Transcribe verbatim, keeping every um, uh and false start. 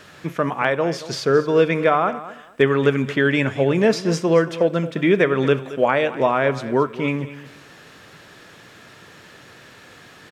from idols to serve the living God. They were to live in purity and holiness, as the Lord told them to do. They were to live quiet lives, working